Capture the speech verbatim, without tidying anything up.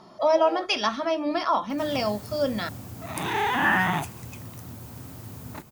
โอ้ยรถมันติดแล้วทำไมมึงไม่ออกให้มันเร็วขึ้นน่ะ